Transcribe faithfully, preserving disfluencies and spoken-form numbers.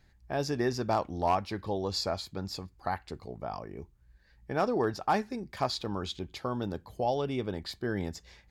as it is about logical assessments of practical value. In other words, I think customers determine the quality of an experience